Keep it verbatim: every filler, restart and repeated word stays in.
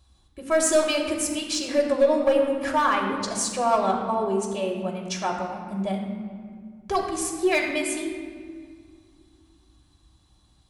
Before Sylvia could speak, she heard the little wailing cry which Estralla always gave when in trouble, and then, "Don't be scared, Missy."